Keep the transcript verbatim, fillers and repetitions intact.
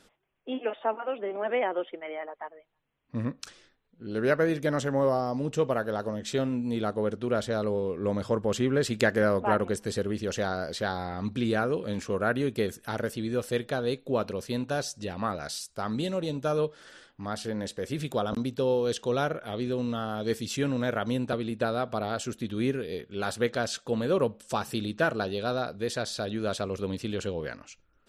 y los sábados de nueve a dos y media de la tarde. Uh-huh. Le voy a pedir que no se mueva mucho para que la conexión y la cobertura sea lo, lo mejor posible. Sí que ha quedado claro vale. que este servicio se ha, se ha ampliado en su horario y que ha recibido cerca de cuatrocientas llamadas. También orientado más en específico al ámbito escolar, ha habido una decisión, una herramienta habilitada para sustituir eh, las becas comedor o facilitar la llegada de esas ayudas a los domicilios segovianos.